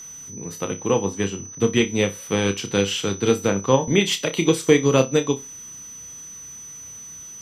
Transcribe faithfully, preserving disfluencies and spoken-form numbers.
Stare Kurowo, Zwierzyn, Dobiegniew czy też Drezdenko, mieć takiego swojego radnego,